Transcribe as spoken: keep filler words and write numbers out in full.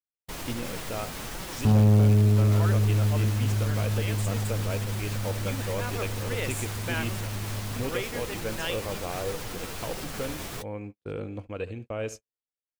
den ihr euch da sichern könnt. Dann einfach je nachdem, wie es dann weitergeht, wann es dann weitergeht, auch dann dort direkt eure Tickets für die Motorsport-Events eurer Wahl direkt kaufen könnt. Und äh, nochmal der Hinweis,